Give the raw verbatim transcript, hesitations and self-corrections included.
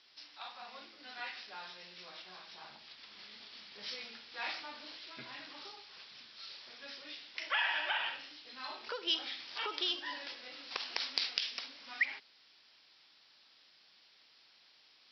auch bei Hunden eine Reizschlage, wenn die sowas gehabt haben. Deswegen gleich mal gut eine Woche. Wenn das durchguckt, das ist genau. Cookie, Cookie.